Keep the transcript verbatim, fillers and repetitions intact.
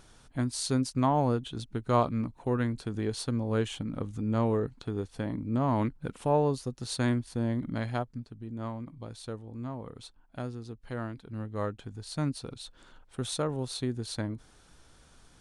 And since knowledge is begotten according to the assimilation of the knower to the thing known, it follows that the same thing may happen to be known by several knowers, as is apparent in regard to the senses, for several see the same